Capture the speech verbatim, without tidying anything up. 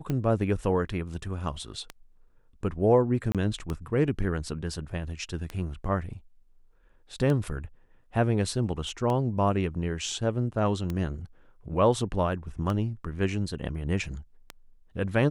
broken by the authority of the two houses, but war recommenced with great appearance of disadvantage to the king's party. Stamford, having assembled a strong body of near seven thousand men, well supplied with money, provisions, and ammunition, advanced